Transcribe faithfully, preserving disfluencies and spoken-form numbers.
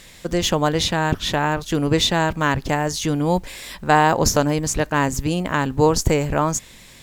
شمال شرق، شرق، جنوب شرق، مرکز، جنوب و استان‌های مثل قزوین، البرز، تهران